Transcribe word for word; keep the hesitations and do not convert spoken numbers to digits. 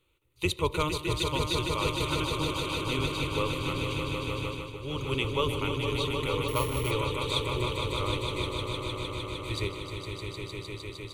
This podcast is sponsored by Canaccord Genuity Wealth Management. Award-winning wealth managers who go above and beyond to support society. Visit